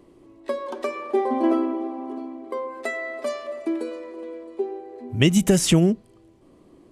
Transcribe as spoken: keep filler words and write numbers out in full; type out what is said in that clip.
Méditation